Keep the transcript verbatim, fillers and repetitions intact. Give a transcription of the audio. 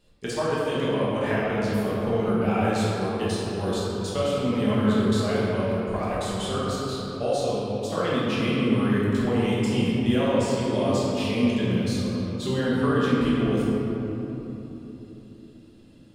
It's hard to think about what happens if a co-owner dies or gets divorced, especially when the owners are excited about their products or services. Also, starting in January of twenty eighteen, the L L C laws have changed in Minnesota, so we are encouraging people with